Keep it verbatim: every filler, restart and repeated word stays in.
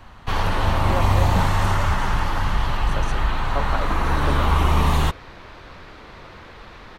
เข้าไป